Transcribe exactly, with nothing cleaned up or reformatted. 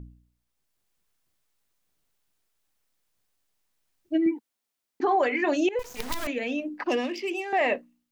嗯，从我这种音喜好的原因，可能是因为